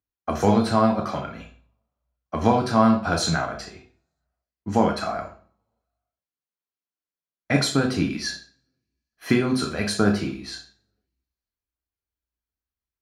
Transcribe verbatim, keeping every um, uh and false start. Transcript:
A volatile economy. A volatile personality. Volatile. Expertise. Fields of expertise.